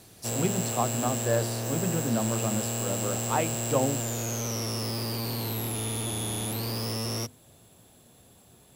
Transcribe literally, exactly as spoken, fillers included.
We've been talking about this. We've been doing the numbers on this forever. I don't